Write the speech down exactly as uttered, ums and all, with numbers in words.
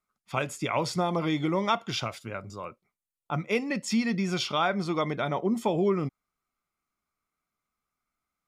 falls die Ausnahmeregelungen abgeschafft werden sollten. Am Ende ziele dieses Schreiben sogar mit einer unverhohlenen